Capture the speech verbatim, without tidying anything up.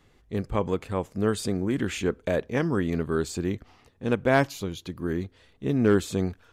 in public health nursing leadership at Emory University and a bachelor's degree in nursing